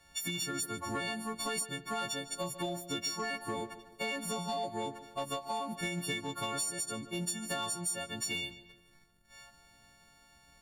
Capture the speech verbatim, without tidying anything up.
Because the grand replacement project of Gulfbridge Railroad and the haul road of the on-pin cable car system in two thousand seventeen.